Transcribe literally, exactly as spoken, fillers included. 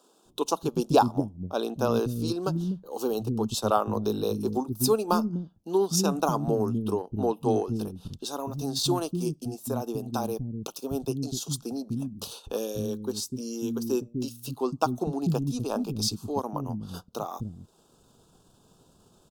tutto ciò che vediamo all'interno del film. Ovviamente poi ci saranno delle evoluzioni, ma non si andrà molto, molto oltre. Ci sarà una tensione che inizierà a diventare praticamente insostenibile. Eh, questi, queste difficoltà comunicative anche che si formano tra